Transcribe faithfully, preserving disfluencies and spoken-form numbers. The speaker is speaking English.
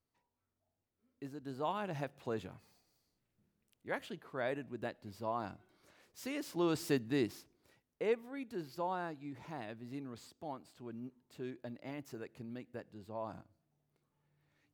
is a desire to have pleasure. You're actually created with that desire. C S Lewis said this: every desire you have is in response to, a, to an answer that can meet that desire.